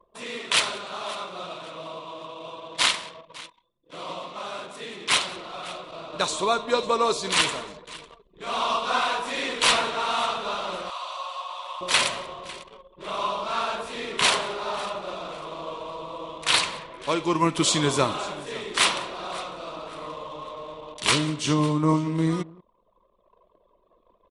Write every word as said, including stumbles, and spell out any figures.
دست باید بیاد بالا سینه بزنید. آی قربان تو سینه زن این جنون می